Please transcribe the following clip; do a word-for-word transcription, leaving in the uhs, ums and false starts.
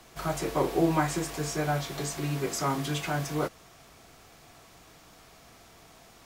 cut it, but all my sisters said I should just leave it, so I'm just trying to work